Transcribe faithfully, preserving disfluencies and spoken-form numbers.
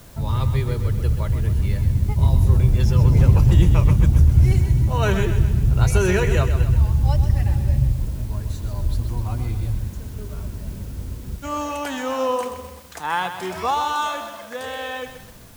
वहाँ पे वह बर्थडे पार्टी रखी है, ऑफ रोडिंग जैसे हो गया भाई। और रास्ता देखा क्या आपने? बहुत खराब है भाई साहब, सब लोग आ गए क्या? To you happy birthday